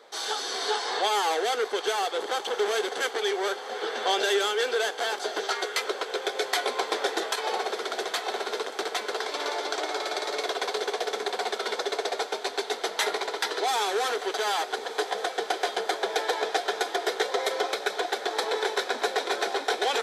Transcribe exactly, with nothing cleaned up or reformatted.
Wow, wonderful job, especially the way the Tiffany worked on the um, end of that pass. Wow, wonderful job.